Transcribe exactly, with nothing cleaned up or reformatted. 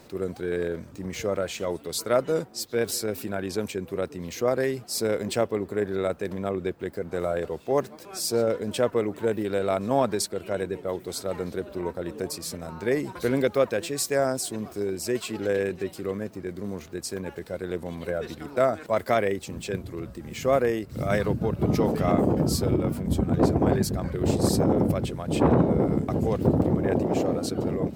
Tură între Timișoara și autostradă. Sper să finalizăm centura Timișoarei, să înceapă lucrările la terminalul de plecări de la aeroport, să înceapă lucrările la noua descărcare de pe autostradă în dreptul localității Sân Andrei. Pe lângă toate acestea sunt zecile de kilometri de drumuri județene pe care le vom reabilita, parcarea aici în centrul Timișoarei, aeroportul Cioca să-l funcționalizăm, mai ales că am reușit să facem acel acord cu Primăria Timișoara să preluăm